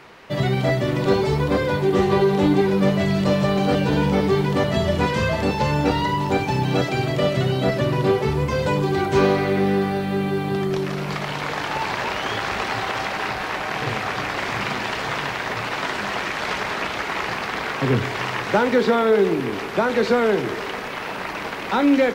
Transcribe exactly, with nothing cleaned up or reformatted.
Dankeschön, Dankeschön. Ange